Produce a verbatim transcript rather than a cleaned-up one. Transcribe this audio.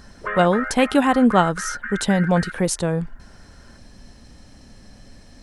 "Well, take your hat and gloves," returned Monte Cristo.